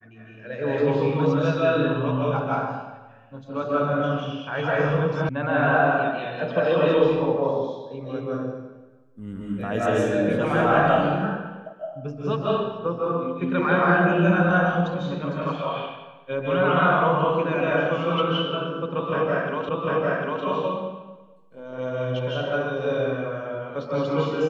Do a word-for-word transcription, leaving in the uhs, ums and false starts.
يعني الاقي وظيفتي مناسبه للمرافقه بتاعتي، في نفس الوقت انا مش عايز اعيب نفسي ان انا يعني ادخل اي وظيفه وخلاص اي مرتب. امم عايز الفكره معايا في حاجه فيها. بالظبط بالظبط الفكره معايا فيها جدا ان انا امشي في المكان الصح. آه، بناء على خبراتي وكده، يعني خصوصا ان انا اشتغلت الفتره بتاعت الدراسه. آه، اشتغلت كاستمر سيرفيس